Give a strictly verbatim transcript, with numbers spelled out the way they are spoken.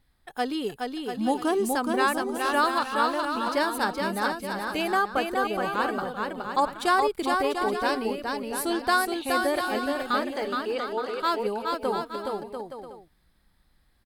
અલીએ મુઘલ સમ્રાટ શાહ આલમ બીજા સાથેના તેના પત્રવ્યવહારમાં ઔપચારિક રીતે પોતાને સુલતાન હૈદર અલી ખાન તરીકે ઓળખાવ્યો હતો.